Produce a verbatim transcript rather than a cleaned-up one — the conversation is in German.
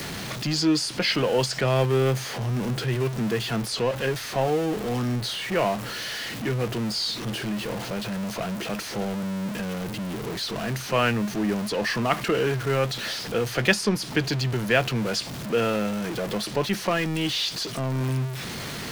diese Special-Ausgabe von Unter Jotendächern zur L V und ja, ihr hört uns natürlich auch weiterhin auf allen Plattformen, äh, die euch so einfallen und wo ihr uns auch schon aktuell hört. Äh, vergesst uns bitte die Bewertung bei Sp äh, ja, doch Spotify nicht. Ähm,